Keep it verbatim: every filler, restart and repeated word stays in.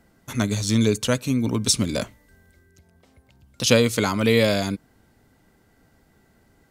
احنا جاهزين للتراكنج ونقول بسم الله. انت شايف العملية يعني